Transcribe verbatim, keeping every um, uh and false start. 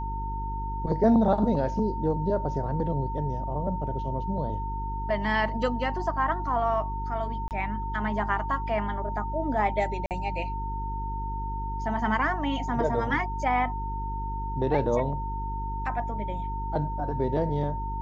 Weekend rame nggak sih? Jogja pasti rame dong weekend ya. Orang kan pada ke sono semua ya. Benar, Jogja tuh sekarang kalau kalau weekend sama Jakarta kayak menurut aku nggak ada bedanya deh. Sama-sama rame, sama-sama macet. Beda macet. Dong. Apa tuh bedanya? Ad- ada bedanya.